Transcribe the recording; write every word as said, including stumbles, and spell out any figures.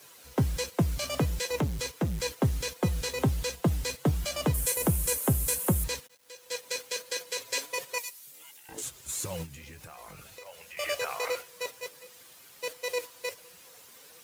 Som digital. Som digital.